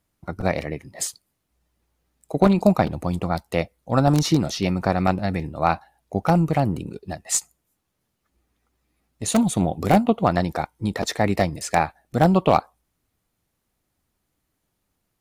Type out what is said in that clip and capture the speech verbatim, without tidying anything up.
額が得られるんです。ここに今回のポイントがあって、オロナミン C の シーエム から学べるのは五感ブランディングなんです。で、そもそもブランドとは何かに立ち返りたいんですが、ブランドとは